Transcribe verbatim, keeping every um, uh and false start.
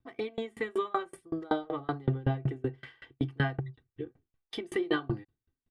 En iyi sezon aslında falan diye böyle herkese ikna etmeye çalışıyor. Kimse inanmıyor.